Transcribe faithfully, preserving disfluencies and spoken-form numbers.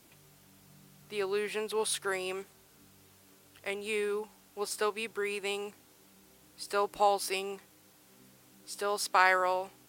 the illusions will scream, and you will still be breathing, still pulsing, still spiral,